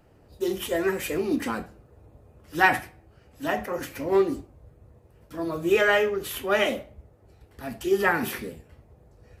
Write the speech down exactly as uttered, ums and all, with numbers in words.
Insieme sunčad. Zašto? Zato što oni promoviraju svoje partizanske